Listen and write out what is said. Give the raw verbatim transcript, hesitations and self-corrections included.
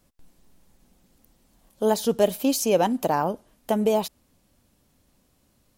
La superfície ventral també està